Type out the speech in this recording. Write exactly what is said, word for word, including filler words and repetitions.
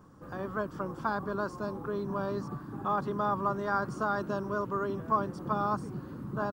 Favourite from Fabulous, then Greenways, Artie Marvel on the outside, then Wilburine Points Pass, then